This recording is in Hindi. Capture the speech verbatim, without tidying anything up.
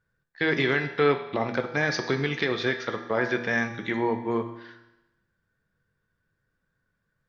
इवेंट प्लान करते हैं सब कोई मिलके, उसे एक सरप्राइज देते हैं, क्योंकि वो अब